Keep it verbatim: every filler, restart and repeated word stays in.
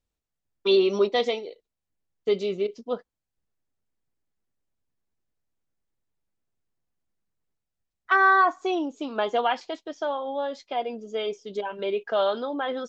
E muita gente, você diz isso porque, ah, sim, sim, mas eu acho que as pessoas querem dizer isso de americano, mas no